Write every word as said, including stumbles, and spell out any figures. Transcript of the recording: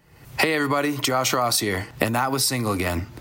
Hey everybody, Josh Ross here, and that was Single Again.